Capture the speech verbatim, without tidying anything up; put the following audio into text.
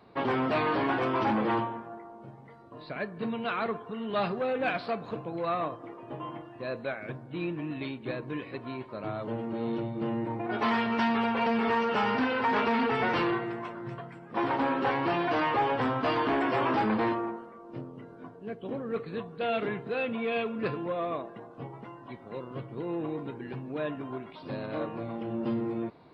سعد من عرف الله ولا عصب خطوة تابع الدين اللي جاب الحديث راوي. لا تغرك ذي الدار الفانية والهوى كيف غرتهم بالموال والكساوي.